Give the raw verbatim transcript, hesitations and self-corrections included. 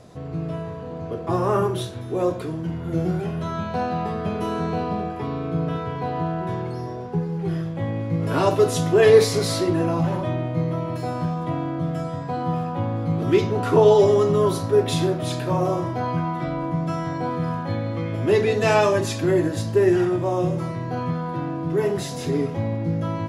but arms welcome her. Albert's Place has seen it all. The meat and coal when those big ships call. Maybe now its greatest day of all brings tea